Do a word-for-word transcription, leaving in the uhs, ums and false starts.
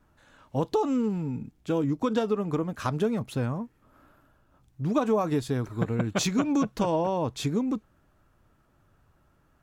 어떤 저 유권자들은 그러면 감정이 없어요. 누가 좋아하겠어요, 그거를. 지금부터 지금부터